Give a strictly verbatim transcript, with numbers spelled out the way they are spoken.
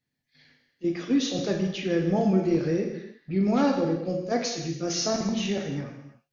Les crues sont habituellement modérées, du moins dans le contexte du bassin nigérien.